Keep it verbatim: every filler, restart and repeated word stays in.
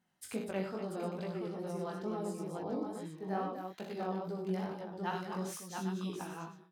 prechodové obdobie medzi letom a zimou, teda takého obdobia ľahkosti a